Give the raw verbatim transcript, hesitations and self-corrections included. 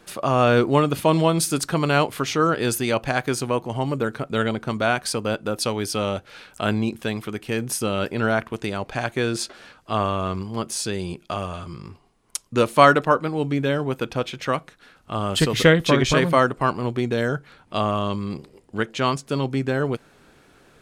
Uh, one of the fun ones that's coming out for sure is the Alpacas of Oklahoma. They're they're going to come back, so that that's always a, a neat thing for the kids. Uh, interact with the alpacas. Um, let's see. Um, the fire department will be there with a touch of truck. Uh, Chickasha, so the Chickasha Fire Department will be there. Um, Rick Johnston will be there with